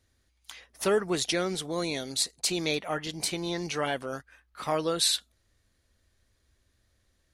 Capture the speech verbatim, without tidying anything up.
Third was Jones-Williams teammate Argentinian driver Carlos